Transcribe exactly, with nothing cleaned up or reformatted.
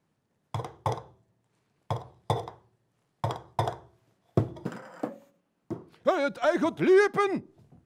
Het ei gaat lopen.